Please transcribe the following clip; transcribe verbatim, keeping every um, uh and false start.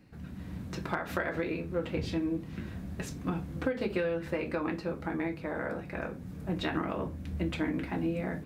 to part for every rotation, particularly if they go into a primary care or like a, a general intern kind of year.